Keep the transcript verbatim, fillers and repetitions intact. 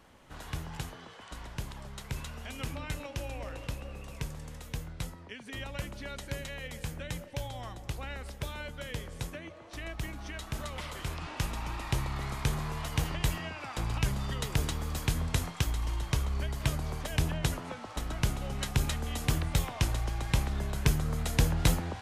And the final award is the L H S A A State Farm Class five A State Championship Trophy. Indiana High School. Head coach Ted Davidson, principal Miss Nikki Broussard.